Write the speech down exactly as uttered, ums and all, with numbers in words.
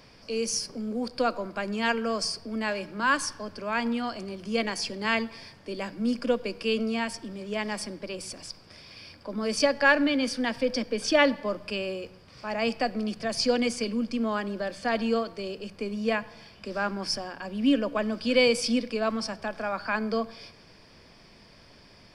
Es un gusto acompañarlos una vez más, otro año, en el Día Nacional de las Micro, Pequeñas y Medianas Empresas. Como decía Carmen, es una fecha especial porque para esta administración es el último aniversario de este día que vamos a, a vivir, lo cual no quiere decir que vamos a estar trabajando